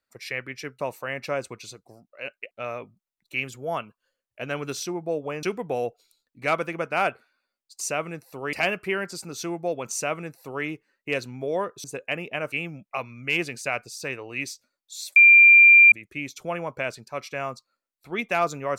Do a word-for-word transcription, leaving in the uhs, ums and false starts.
a championship style franchise, which is a uh, games won. And then with the Super Bowl win, Super Bowl, you got to think about that. Seven and three, ten appearances in the Super Bowl, went seven and three. He has more than any N F L game. Amazing stat to say the least. M V Ps, twenty-one passing touchdowns, three thousand yards